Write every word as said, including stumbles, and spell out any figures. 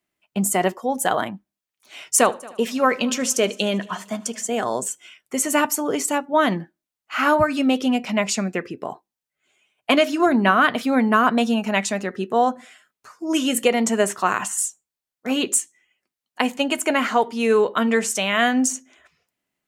instead of cold selling. So if you are interested in authentic sales, this is absolutely step one. How are you making a connection with your people? And if you are not, if you are not making a connection with your people, please get into this class, right? I think it's going to help you understand